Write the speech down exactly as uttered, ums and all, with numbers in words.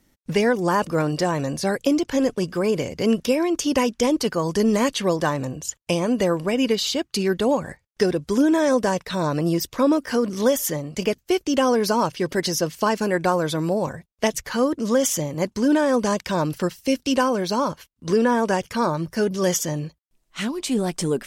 Their lab-grown diamonds are independently graded and guaranteed identical to natural diamonds, and they're ready to ship to your door. Go to Blue Nile dot com and use promo code LISTEN to get fifty dollars off your purchase of five hundred dollars or more. That's code LISTEN at Blue Nile dot com for fifty dollars off. Blue Nile dot com, code LISTEN. How would you like to look